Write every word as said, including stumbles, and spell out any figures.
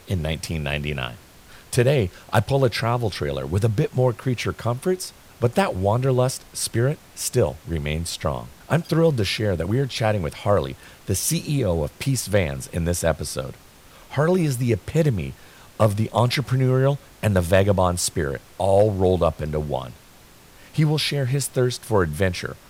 in nineteen ninety-nine. Today, I pull a travel trailer with a bit more creature comforts, but that wanderlust spirit still remains strong. I'm thrilled to share that we are chatting with Harley, the C E O of Peace Vans, in this episode. Harley is the epitome of the entrepreneurial and the vagabond spirit, all rolled up into one. He will share his thirst for adventure,